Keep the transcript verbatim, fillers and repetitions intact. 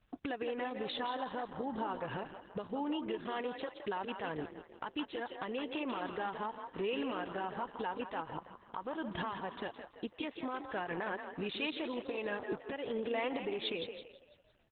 प्लवेन विशालः भूभागः, बहूनि गृहाणि च प्लावितानि, अपि च अनेके मार्गाः रेल्मार्गाः प्लाविताः अवरुद्धाः च। इत्यस्मात् कारणात् विशेषरूपेण उत्तर इंग्लैंड देशे